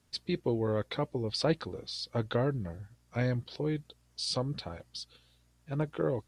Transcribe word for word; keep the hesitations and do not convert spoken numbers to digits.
These people were a couple of cyclists, a gardener I employed sometimes, and a girl